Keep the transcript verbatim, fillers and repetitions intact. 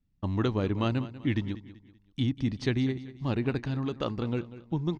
നമ്മുടെ വരുമാനം ഇടിഞ്ഞു. ഈ തിരിച്ചടിയെ മറികടക്കാനുള്ള തന്ത്രങ്ങൾ ഒന്നും